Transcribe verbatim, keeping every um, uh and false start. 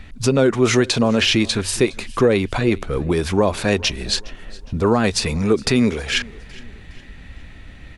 The note was written on a sheet of thick grey paper with rough edges. The writing looked English.